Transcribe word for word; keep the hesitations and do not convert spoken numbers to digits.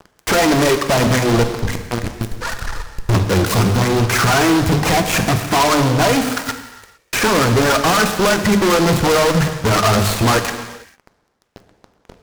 trying to make by very little something, trying to catch a falling knife. Sure, there are smart people in this world. There are smart